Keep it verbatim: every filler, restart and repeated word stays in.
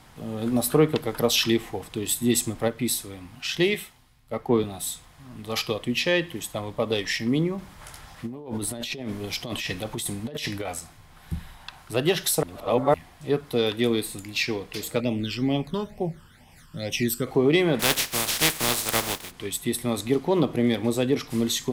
настройка как раз шлейфов. То есть здесь мы прописываем шлейф, какой у нас за что отвечает, то есть там выпадающее меню. Мы обозначаем, что он отвечает, допустим, датчик газа. Задержка сразу. Это делается для чего? То есть когда мы нажимаем кнопку, через какое время датчик у нас, шлейф у нас заработает. То есть если у нас гиркон, например, мы задержку ноль секунд